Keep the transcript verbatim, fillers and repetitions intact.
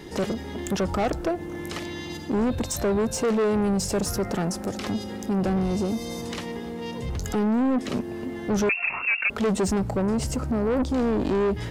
Джакарты и представители Министерства транспорта Индонезии. Они уже люди знакомые с технологией, и